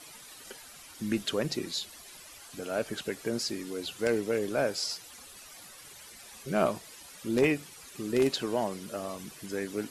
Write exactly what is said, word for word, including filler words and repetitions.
mid-twenties. The life expectancy was very, very less. No, late, later on, um, they will